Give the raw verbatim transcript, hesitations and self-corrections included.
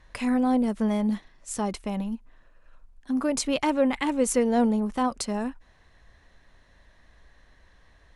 Caroline Evelyn, sighed Fanny. I'm going to be ever and ever so lonely without her.